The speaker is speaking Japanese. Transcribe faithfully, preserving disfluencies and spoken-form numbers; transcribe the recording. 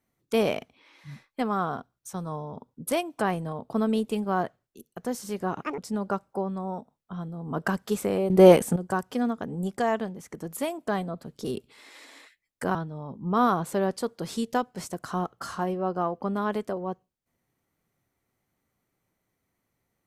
で、でまあその前回のこのミーティングは私たちがうちの学校のあの、まあ、楽器制でその楽器の中でにかいあるんですけど、前回の時があのまあそれはちょっとヒートアップしたか会話が行われて終わっ